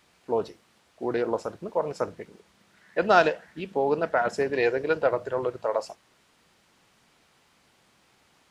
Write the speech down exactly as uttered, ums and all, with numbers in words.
Flow ചെയ്യും, കൂടിയുള്ള സ്ഥലത്ത് നിന്ന് കുറഞ്ഞ സ്ഥലത്തേക്ക് പോകും. എന്നാൽ ഈ പോകുന്ന പാസേജിൽ ഏതെങ്കിലും തരത്തിലുള്ള ഒരു തടസ്സം